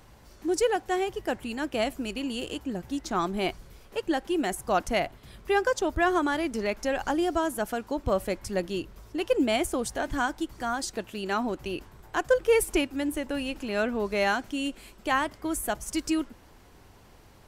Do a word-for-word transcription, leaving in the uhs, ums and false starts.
मुझे लगता है कि कटरीना कैफ मेरे लिए एक लकी चार्म है, एक लकी मैस्कॉट है। प्रियंका चोपड़ा हमारे डायरेक्टर अली अब्बास जफर को परफेक्ट लगी, लेकिन मैं सोचता था कि काश कटरीना होती। अतुल के स्टेटमेंट से तो ये क्लियर हो गया कि कैट को सब्स्टिट्यूट